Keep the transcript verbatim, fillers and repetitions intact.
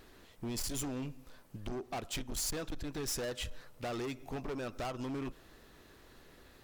e o inciso um do artigo cento e trinta e sete da Lei Complementar número